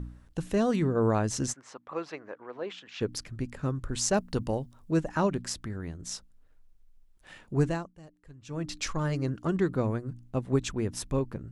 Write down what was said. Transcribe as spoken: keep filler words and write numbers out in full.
The failure arises in supposing that relationships can become perceptible without experience, without that conjoint trying and undergoing of which we have spoken.